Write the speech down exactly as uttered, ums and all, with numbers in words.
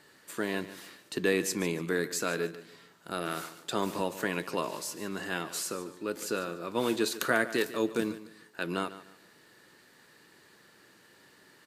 Fran, today it's me. I'm very excited. Uh, Tom Paul Franta Claus in the house. So let's, uh, I've only just cracked it open. I have not